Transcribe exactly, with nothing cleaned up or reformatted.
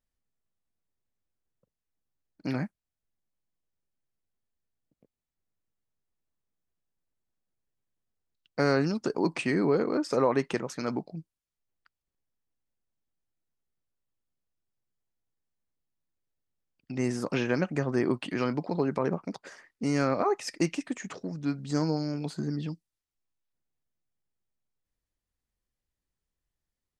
Ouais. Euh, une autre- Ok, ouais, ouais. ça- Alors lesquels? Parce qu'il y en a beaucoup. Les... J'ai jamais regardé. Ok, j'en ai beaucoup entendu parler par contre. Et, euh, ah, qu'est-ce que... et qu'est-ce que tu trouves de bien dans, dans ces émissions?